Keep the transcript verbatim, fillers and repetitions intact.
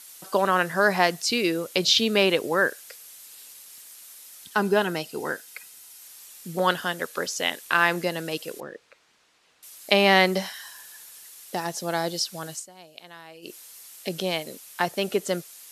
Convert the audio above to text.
going on in her head too, and she made it work. I'm going to make it work. one hundred percent. I'm going to make it work. And that's what I just want to say. And I, again, I think it's important